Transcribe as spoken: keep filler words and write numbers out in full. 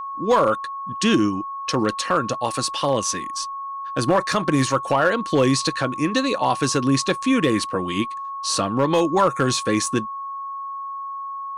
work due to return-to-office policies. As more companies require employees to come into the office at least a few days per week, some remote workers face the